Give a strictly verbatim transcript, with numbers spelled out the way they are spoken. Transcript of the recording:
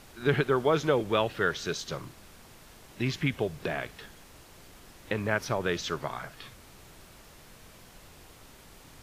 there, there was no welfare system. These people begged, and that's how they survived.